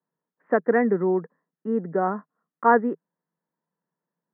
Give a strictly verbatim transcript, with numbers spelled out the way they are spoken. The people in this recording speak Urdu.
سکرنڈ روڈ، عیدگاہ، قاضی